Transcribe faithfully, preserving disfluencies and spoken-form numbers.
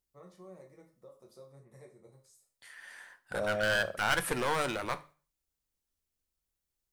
كمان شوية هيجيلك الضغط بسبب النادي ده يا اسطى. آه، انت عارف اللي هو العلاقة